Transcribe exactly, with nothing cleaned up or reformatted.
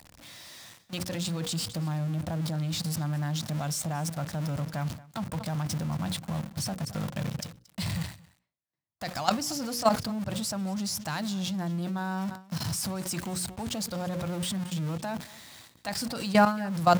Niektoré živočíchy to majú nepravidelnejšie, to znamená, že treba raz, dvakrát do roka. No, pokiaľ máte doma mačku alebo psa, tak to dobre viete. Tak, ale aby som sa dostala k tomu, prečo sa môže stať, že žena nemá svoj cyklus počas toho reprodukčného života, tak sú to ideálne dva